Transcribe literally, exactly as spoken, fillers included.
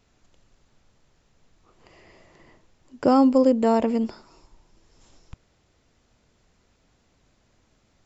гамбл и дарвин